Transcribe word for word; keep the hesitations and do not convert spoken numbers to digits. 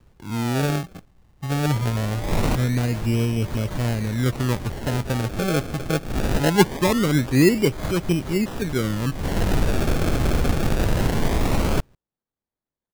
and looking at the stuff in the first, all of a sudden I'm big at freaking Instagram.